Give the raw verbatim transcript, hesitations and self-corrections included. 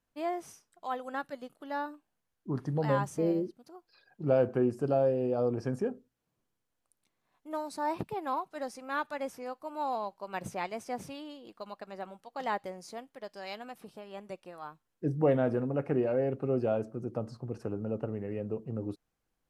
¿Series o alguna película eh, hace Últimamente, mucho? ¿la de, te viste la de adolescencia? No, sabes que no, pero sí me ha aparecido como comerciales y así, y como que me llamó un poco la atención, pero todavía no me fijé bien de qué va. Es buena, yo no me la quería ver, pero ya después de tantos comerciales me la terminé viendo y me gustó.